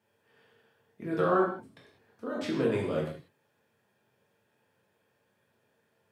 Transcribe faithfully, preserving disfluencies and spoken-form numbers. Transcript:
You know, there aren't there aren't too many like